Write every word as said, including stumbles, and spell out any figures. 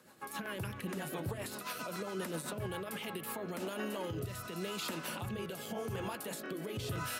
Time I could never rest, alone in a zone, and I'm headed for an unknown destination. I've made a home in my desperation.